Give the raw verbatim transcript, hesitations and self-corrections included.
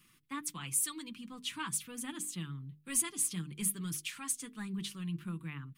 That's why so many people trust Rosetta Stone. Rosetta Stone is the most trusted language learning program